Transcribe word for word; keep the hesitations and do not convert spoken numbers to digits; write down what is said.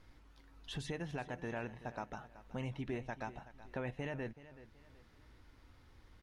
Su sede es la Catedral de Zacapa, municipio de Zacapa, cabecera del